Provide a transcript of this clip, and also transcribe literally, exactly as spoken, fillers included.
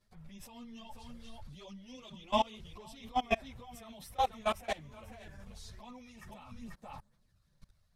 bisogno, bisogno di ognuno di noi, così come siamo stati da sempre, con umiltà.